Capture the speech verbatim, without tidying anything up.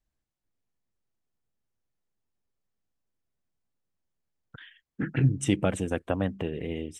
Sí, parce, exactamente. Es